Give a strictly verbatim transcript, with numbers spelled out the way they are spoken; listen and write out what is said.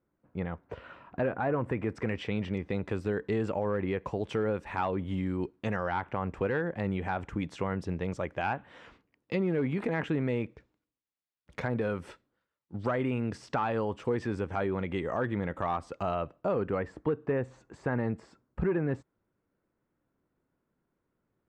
you know, I, I don't think it's going to change anything because there is already a culture of how you interact on Twitter, and you have tweet storms and things like that. And, you know, you can actually make kind of writing style choices of how you want to get your argument across of, oh, do I split this sentence, put it in this